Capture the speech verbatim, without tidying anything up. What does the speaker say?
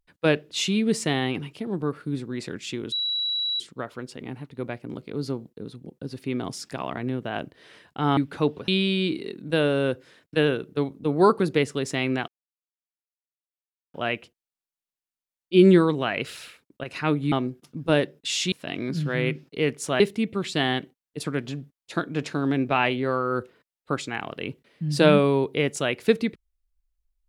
But she was saying, and I can't remember whose research she was referencing. I'd have to go back and look. It was a it was a, it was a female scholar. I knew that. Um, to cope with the, the the the the work was basically saying that, like, in your life, like how you um, but she things mm-hmm. right. It's like fifty percent is sort of de- determined by your personality. Mm-hmm. So it's like fifty